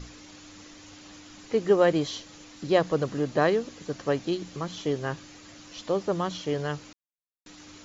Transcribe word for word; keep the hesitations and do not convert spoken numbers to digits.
Ты говоришь: я понаблюдаю за твоей машина. Что за машина?